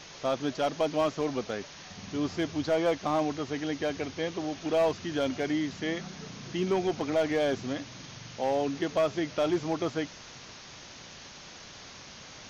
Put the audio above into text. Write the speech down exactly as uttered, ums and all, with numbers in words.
साथ में चार पांच वहाँ से और बताए। तो उससे पूछा गया कहाँ मोटरसाइकिलें क्या करते हैं, तो वो पूरा उसकी जानकारी से तीन लोगों को पकड़ा गया है इसमें, और उनके पास इकतालीस मोटरसाइकिल